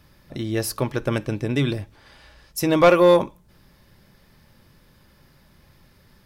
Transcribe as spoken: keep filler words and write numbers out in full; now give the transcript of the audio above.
y es completamente entendible. Sin embargo,